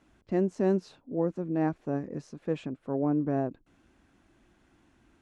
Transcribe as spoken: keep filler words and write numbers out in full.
Ten cents worth of naphtha is sufficient for one bed.